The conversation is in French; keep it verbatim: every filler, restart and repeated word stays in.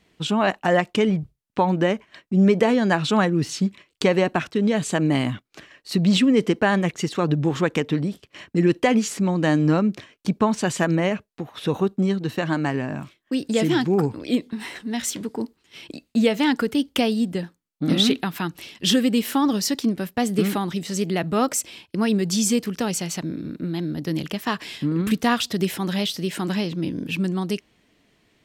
à laquelle il pendait une médaille en argent, elle aussi, qui avait appartenu à sa mère. Ce bijou n'était pas un accessoire de bourgeois catholique, mais le talisman d'un homme qui pense à sa mère pour se retenir de faire un malheur. Oui, il y avait un beau. Merci beaucoup. Il y avait un côté caïd. Mmh. Chez, enfin, je vais défendre ceux qui ne peuvent pas se défendre. Mmh. Il faisait de la boxe et moi, il me disait tout le temps, et ça, ça même me donnait le cafard. Mmh. Plus tard, je te défendrai, je te défendrai. Mais je me demandais